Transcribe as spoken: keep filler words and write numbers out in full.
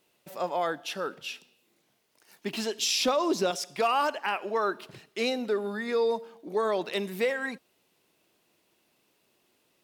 of our church because it shows us God at work in the real world and very